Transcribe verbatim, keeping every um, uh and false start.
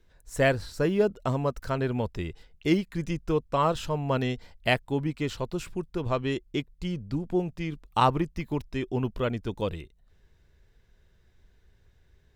Sir Syed Ahmad খানের মতে, এই কৃতিত্ব তাঁর সম্মানে এক কবিকে স্বতঃস্ফূর্তভাবে একটি দু'পংক্তির আবৃত্তি করতে অনুপ্রাণিত করে।